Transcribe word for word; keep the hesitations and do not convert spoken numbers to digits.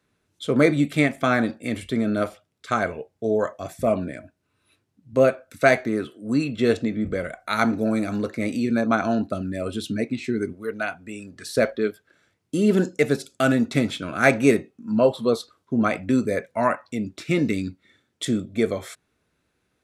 So maybe you can't find an interesting enough title or a thumbnail. But the fact is, we just need to be better. I'm going, I'm looking at even at my own thumbnails, just making sure that we're not being deceptive, even if it's unintentional. I get it. Most of us who might do that aren't intending to give a